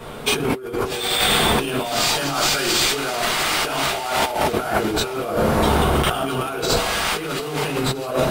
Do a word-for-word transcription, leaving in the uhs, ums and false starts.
to the wheel of the M I P without dumping off the back of the turbo. Um, you'll notice even little things like